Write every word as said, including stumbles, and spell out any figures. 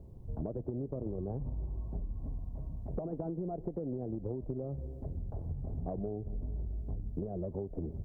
मते चिन्हि पारुनो ना तमे गांधी मार्केट निया लिभौथिल आ मु निया लगौथिली